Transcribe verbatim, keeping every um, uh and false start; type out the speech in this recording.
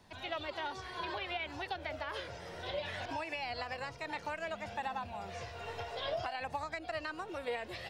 kilómetros y muy bien, muy contenta. Muy bien, la verdad es que mejor de lo que esperábamos. Para lo poco que entrenamos, muy bien.